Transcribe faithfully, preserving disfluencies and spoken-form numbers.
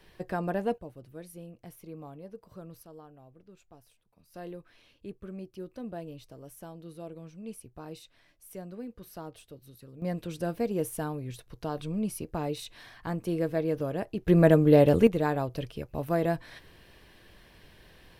A Câmara da Póvoa de Varzim, a cerimónia decorreu no Salar Nobre dos Passos do Concelho e permitiu também a instalação dos órgãos municipais, sendo empossados todos os elementos da variação e os deputados municipais, a antiga vereadora e primeira mulher a liderar a autarquia poveira,